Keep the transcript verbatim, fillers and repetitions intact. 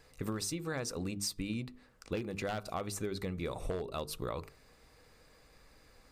If a receiver has elite speed late in the draft, obviously there's going to be a hole elsewhere.